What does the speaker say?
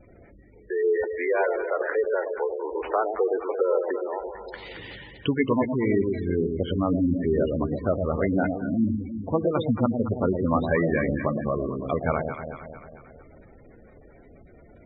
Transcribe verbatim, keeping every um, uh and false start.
de enviar tarjetas por los bancos y cosas así, ¿no? Tú que conoces personalmente a la majestad de la reina, ¿cuál de las infancias te parece más a ella en cuanto al, al carácter?